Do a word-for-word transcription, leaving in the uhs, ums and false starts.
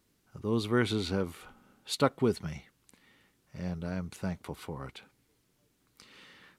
Those verses have stuck with me, and I'm thankful for it.